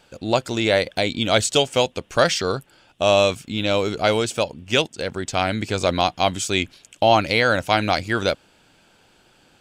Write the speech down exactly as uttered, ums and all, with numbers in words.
luckily, I, I, you know, I still felt the pressure of, you know, I always felt guilt every time because I'm obviously on air, and if I'm not here for that